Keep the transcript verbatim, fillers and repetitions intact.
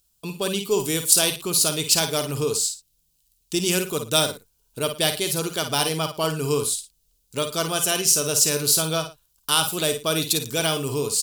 कम्पनीको वेबसाइटको समीक्षा गर्नुहोस्, तिनीहरूको दर र प्याकेजहरूका बारेमा पढ्नुहोस् र कर्मचारी सदस्यहरूसँग आफूलाई परिचित गराउनुहोस्।